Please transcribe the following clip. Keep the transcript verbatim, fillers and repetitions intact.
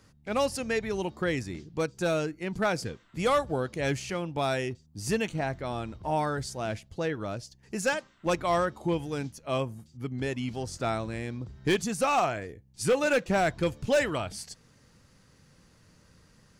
and also maybe a little crazy, but uh, impressive. The artwork, as shown by Zinnikhak on r slash playrust, is that like our equivalent of the medieval style name? It is I, Zinnikhak of Playrust.